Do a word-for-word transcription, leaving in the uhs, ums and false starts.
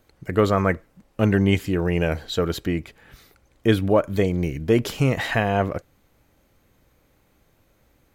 that goes on like underneath the arena, so to speak, is what they need. They can't have a